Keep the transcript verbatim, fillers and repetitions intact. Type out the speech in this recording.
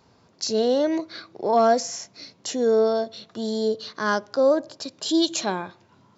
Jim was to be a good teacher.